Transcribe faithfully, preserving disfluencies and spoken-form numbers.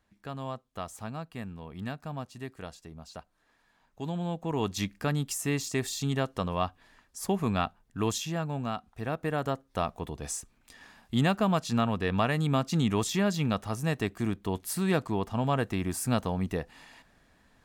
実家のあった佐賀県の田舎町で暮らしていました。子供の頃、実家に帰省して不思議だったのは、祖父がロシア語がペラペラだったことです。田舎町なので稀に町にロシア人が訪ねてくると通訳を頼まれている姿を見て、